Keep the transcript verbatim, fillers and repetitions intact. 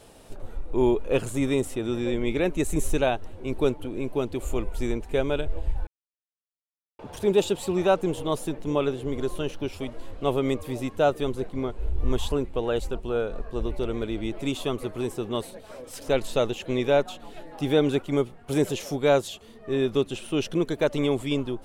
a residência do imigrante, e assim será enquanto, enquanto eu for Presidente de Câmara. Por termos esta possibilidade, temos o nosso Centro de Memória das Migrações, que hoje foi novamente visitado. Tivemos aqui uma, uma excelente palestra pela, pela doutora Maria Beatriz, tivemos a presença do nosso Secretário de Estado das Comunidades, tivemos aqui uma presenças fugazes eh, de outras pessoas que nunca cá tinham vindo